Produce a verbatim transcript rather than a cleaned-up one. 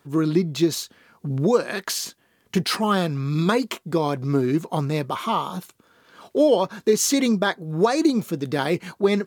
religious works to try and make God move on their behalf, or they're sitting back waiting for the day when